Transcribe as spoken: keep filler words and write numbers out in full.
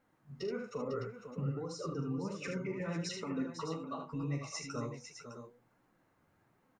Therefore, most of the most short derives from the Gulf of Mexico.